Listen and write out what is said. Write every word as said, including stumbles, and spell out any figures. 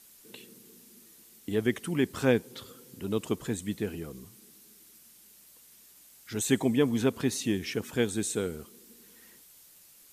et avec tous les prêtres de notre presbytérium. Je sais combien vous appréciez, chers frères et sœurs,